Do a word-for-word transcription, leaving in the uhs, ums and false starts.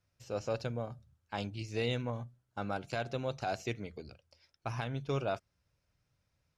احساسات ما، انگیزه ما، عملکرد ما تأثیر میگذارد و همینطور رفتار